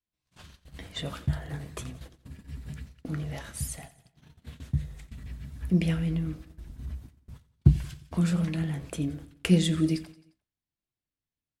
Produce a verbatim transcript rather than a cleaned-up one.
Journal intime universel. Bienvenue au journal intime que je vous découvre.